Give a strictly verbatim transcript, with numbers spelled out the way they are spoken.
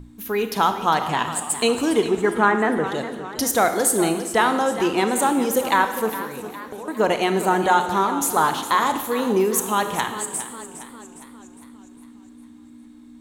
Free top podcasts included with your Prime membership. To start listening, download the Amazon Music app for free or go to amazon.com slash ad-free news podcasts.